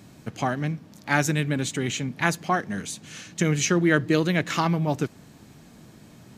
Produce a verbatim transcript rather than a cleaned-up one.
department, as an administration, as partners, to ensure we are building a Commonwealth of